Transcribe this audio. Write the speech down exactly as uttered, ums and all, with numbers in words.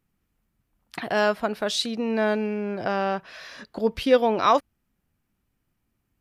äh, von verschiedenen äh, Gruppierungen auf.